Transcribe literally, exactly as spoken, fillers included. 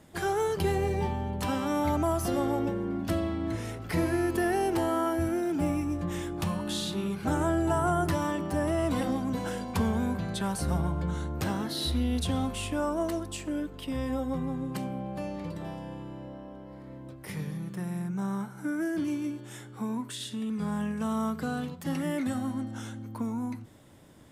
가게 담아서 그대 마음이 혹시 말라갈 때면 꼭 짜서 다시 적셔줄게요. 그대 마음이 혹시 말라갈 때면 꼭